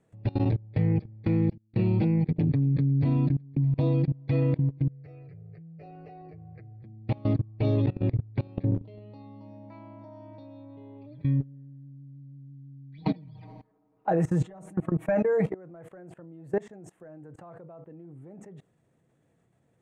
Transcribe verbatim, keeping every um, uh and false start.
Hi, this is Justin from Fender, here with my friends from Musicians Friend to talk about the new vintage